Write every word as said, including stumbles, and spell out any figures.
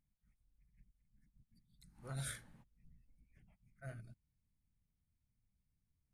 ว่าอ่า